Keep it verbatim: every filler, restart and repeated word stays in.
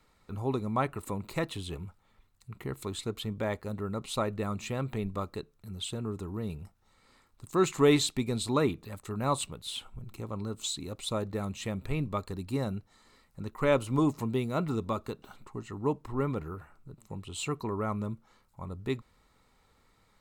and holding a microphone, catches him and carefully slips him back under an upside-down champagne bucket in the center of the ring. The first race begins late after announcements, when Kevin lifts the upside-down champagne bucket again, and the crabs move from being under the bucket towards a rope perimeter that forms a circle around them on a big.